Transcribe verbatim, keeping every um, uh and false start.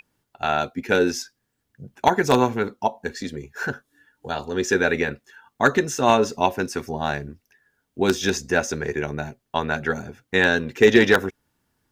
uh, because Arkansas's offensive, oh, excuse me, wow, let me say that again. Arkansas's offensive line was just decimated on that on that drive, and K J Jefferson